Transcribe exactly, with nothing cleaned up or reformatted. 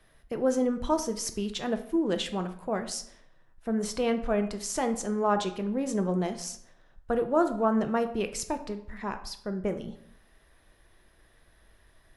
It was an impulsive speech, and a foolish one, of course, from the standpoint of sense and logic and reasonableness, but it was one that might be expected, perhaps, from Billy.